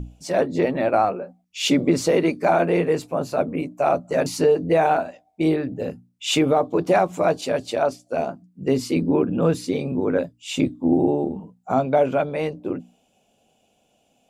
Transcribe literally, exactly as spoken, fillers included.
generală și biserica are responsabilitatea să dea pildă și va putea face aceasta, desigur, nu singură, și cu angajamentul